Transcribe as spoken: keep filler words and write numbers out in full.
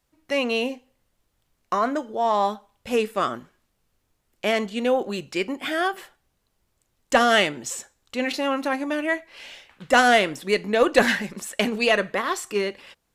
thingy on the wall payphone. And you know what we didn't have? Dimes. Do you understand what I'm talking about here? Dimes. We had no dimes, and we had a basket